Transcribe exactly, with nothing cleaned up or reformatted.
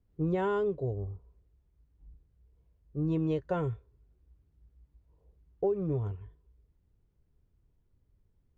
Nyango, Nyimyekan, Onyuan.